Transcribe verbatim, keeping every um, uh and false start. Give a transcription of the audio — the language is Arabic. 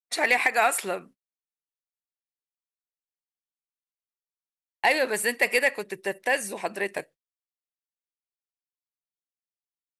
مش عليه حاجة أصلا. أيوة بس أنت كده كنت بتبتزه حضرتك.